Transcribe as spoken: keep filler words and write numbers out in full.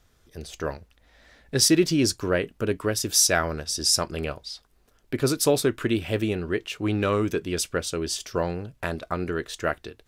and strong. Acidity is great, but aggressive sourness is something else. Because it's also pretty heavy and rich, we know that the espresso is strong and under-extracted.